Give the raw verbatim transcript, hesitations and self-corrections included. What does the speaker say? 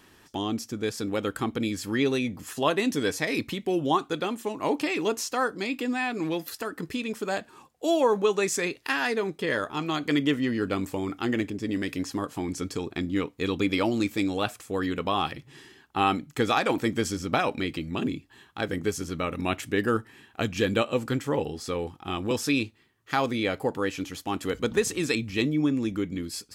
responds to this and whether companies really flood into this. Hey, people want the dumb phone. Okay, let's start making that and we'll start competing for that. Or will they say, I don't care. I'm not going to give you your dumb phone. I'm going to continue making smartphones until, and you'll, it'll be the only thing left for you to buy. Um, because I don't think this is about making money. I think this is about a much bigger agenda of control. So uh, we'll see how the uh, corporations respond to it. But this is a genuinely good news